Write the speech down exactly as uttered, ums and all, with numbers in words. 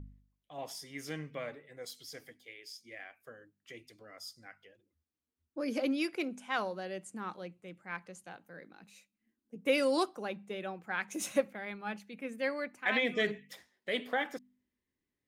all season, but in this specific case, yeah, for Jake DeBrusk, not good. Well, and you can tell that it's not like they practice that very much. Like they look like they don't practice it very much because there were times. I mean, they they practice